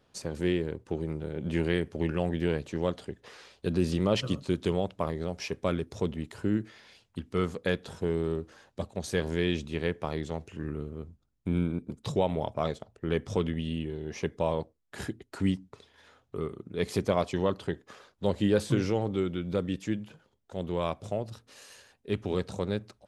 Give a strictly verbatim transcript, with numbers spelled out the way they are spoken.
observer pour une durée, pour une longue durée. Tu vois le truc. Il y a des images qui te, te montrent, par exemple, je sais pas, les produits crus, ils peuvent être euh, bah, conservés, je dirais, par exemple, euh, n- trois mois, par exemple. Les produits, euh, je sais pas, cru- cuits, euh, et cetera. Tu vois le truc. Donc, il y a ce Oui. genre de, de- d'habitude qu'on doit apprendre. Et pour être honnête,